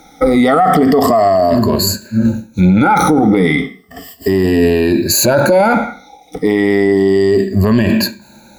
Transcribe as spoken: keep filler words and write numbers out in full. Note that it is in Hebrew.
ירק לתוך הכוס. נחרובי סקה ומת.